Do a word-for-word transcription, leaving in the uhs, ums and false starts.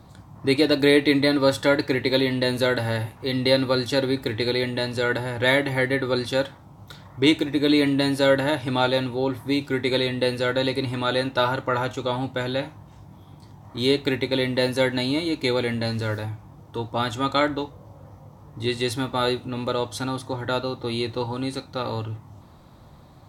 देखिए the great Indian bustard critically endangered है, Indian vulture भी क्रिटिकली इंडेंजर्ड है, रेड हेडेड वल्चर भी क्रिटिकली इंडेंजर्ड है, हिमालयन वोल्फ भी क्रिटिकली इंडेंजर्ड है, लेकिन हिमालयन ताहर पढ़ा चुका हूँ पहले, ये क्रिटिकली इंडेंजर्ड नहीं है, ये केवल इंडेंजर्ड है। तो पाँचवा काट दो, जिस जिसमें पाँच नंबर ऑप्शन है उसको हटा दो, तो ये तो हो नहीं सकता। और